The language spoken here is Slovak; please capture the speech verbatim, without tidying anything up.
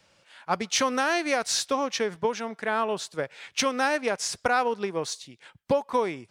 Aby čo najviac z toho, čo je v Božom kráľovstve, čo najviac spravodlivosti, pokoji,